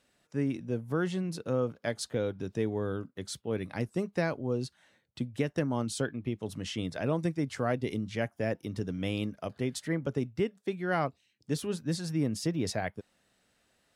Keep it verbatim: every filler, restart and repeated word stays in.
The the versions of Xcode that they were exploiting, I think that was to get them on certain people's machines. I don't think they tried to inject that into the main update stream, but they did figure out this was this is the insidious hack.